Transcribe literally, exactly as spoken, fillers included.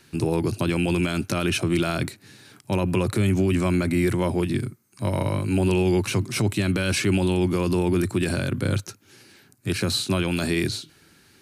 dolgot, nagyon monumentális a világ. Alapból a könyv úgy van megírva, hogy a monológok, sok, sok ilyen belső monológgal dolgozik ugye Herbert, és ez nagyon nehéz